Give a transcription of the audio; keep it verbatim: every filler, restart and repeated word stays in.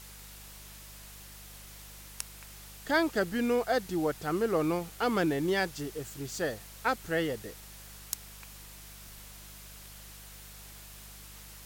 Kanka bi no adi watermelon no ama n'ani agye efiri sɛ aprɛ yɛ de.